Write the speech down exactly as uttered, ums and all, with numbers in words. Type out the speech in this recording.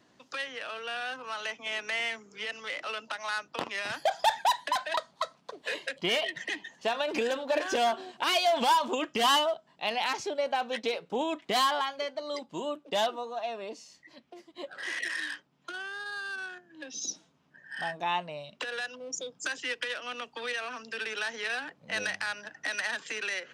Ya Allah, malah ngene, biyen lontang-lantung ya. Dek, sampean gelem kerja. Ayo Mbak budal. Enek asune tapi Dek budal lantai telu budal pokoke wis. Mangkane. Dalanmu sukses ya kayak ngono kuwi alhamdulillah ya. Enek enek hasile.